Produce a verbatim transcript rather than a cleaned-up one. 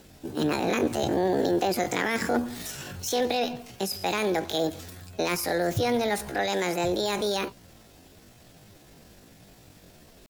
en adelante un intenso trabajo, siempre esperando que la solución de los problemas del día a día